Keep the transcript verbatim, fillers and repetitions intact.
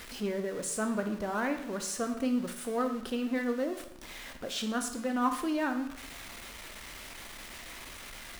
Here there was somebody died or something before we came here to live, but she must have been awfully young.